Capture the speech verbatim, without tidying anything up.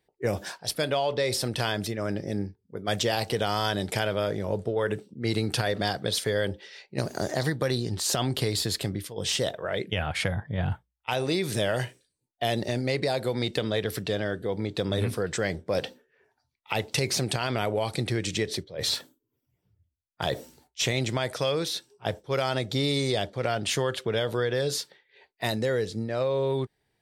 you know, I spend all day sometimes, you know, in, in with my jacket on and kind of a, you know, a board meeting type atmosphere. And, you know, everybody in some cases can be full of shit, right? Yeah, sure. Yeah. I leave there and, and maybe I go meet them later for dinner or go meet them later mm-hmm. for a drink. But I take some time and I walk into a jiu-jitsu place. I change my clothes. I put on a gi, I put on shorts, whatever it is. And there is no